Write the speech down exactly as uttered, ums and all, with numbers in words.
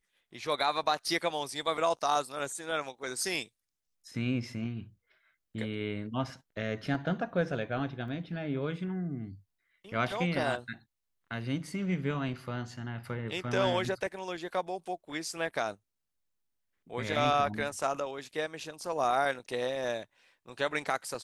E jogava, batia com a mãozinha pra virar o tazo, não era assim? Não era uma coisa assim? Sim, sim. Ca- E, nossa, é, tinha tanta coisa legal antigamente, né? E hoje não. Eu acho Então, que a, cara. a gente sim viveu a infância, né? Foi, foi Então, uma. hoje a tecnologia acabou um pouco com isso, né, cara? Hoje É, a então. criançada hoje quer mexer no celular, não quer, não quer brincar com essas